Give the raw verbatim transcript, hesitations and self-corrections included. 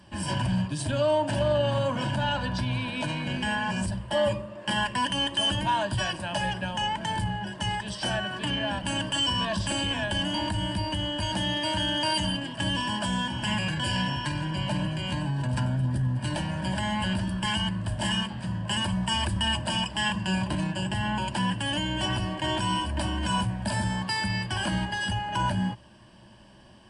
There's no more apologies. Oh, don't apologize now, babe, no. Just trying to figure out the best you can.